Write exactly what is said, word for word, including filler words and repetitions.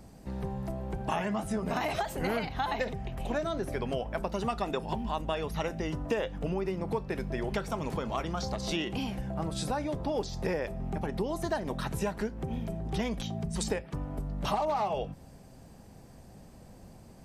映えますよね。映えますね、うん、はい。これなんですけども、やっぱ田島館で販売をされていて思い出に残ってるっていうお客様の声もありましたし、ええ、あの取材を通してやっぱり同世代の活躍、うん、元気、そしてパワーを